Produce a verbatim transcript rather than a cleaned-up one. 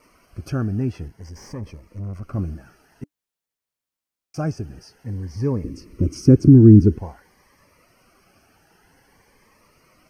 Determination is essential in overcoming them. Decisiveness and resilience that sets Marines apart.